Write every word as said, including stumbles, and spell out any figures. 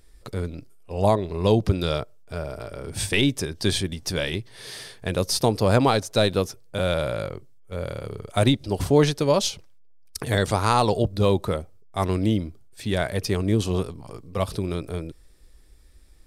een lang lopende uh, vete tussen die twee. En dat stamt al helemaal uit de tijd dat uh, uh, Ariep nog voorzitter was. Er verhalen opdoken, anoniem, via R T L Nieuws bracht toen een, een